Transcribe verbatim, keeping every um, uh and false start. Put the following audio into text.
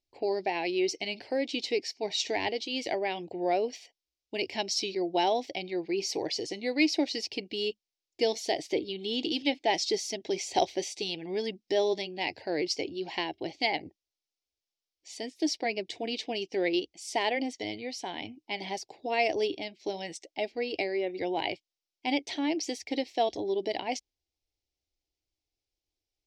core values and encourage you to explore strategies around growth when it comes to your wealth and your resources. And your resources could be skill sets that you need, even if that's just simply self-esteem and really building that courage that you have within. Since the spring of twenty twenty-three, Saturn has been in your sign and has quietly influenced every area of your life. And at times, this could have felt a little bit isolating.